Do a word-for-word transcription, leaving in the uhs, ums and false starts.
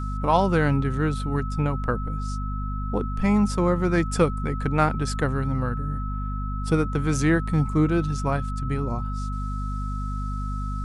but all their endeavors were to no purpose. What pains soever they took, they could not discover the murderer, so that the vizier concluded his life to be lost.